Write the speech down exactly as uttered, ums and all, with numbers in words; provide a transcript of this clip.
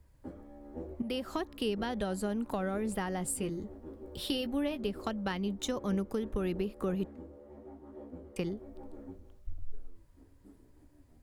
দেশত কেইবা ডজন কৰৰ জাল আছিল, সেইবোৰে দেশত বাণিজ্য অনুকূল পৰিৱেশ গঢ়ি তুলিছিল।